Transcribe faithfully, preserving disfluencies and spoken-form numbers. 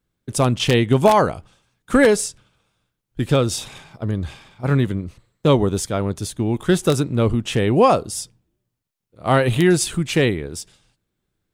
It's on Che Guevara. Chris, because, I mean, I don't even know where this guy went to school. Chris doesn't know who Che was. All right, here's who Che is.